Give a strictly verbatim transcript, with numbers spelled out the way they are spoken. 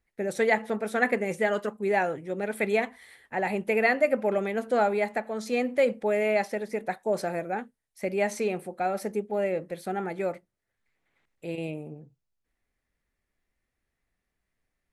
pero eso ya son personas que necesitan otros cuidados. Yo me refería a la gente grande que por lo menos todavía está consciente y puede hacer ciertas cosas, ¿verdad? Sería así, enfocado a ese tipo de persona mayor. Eh,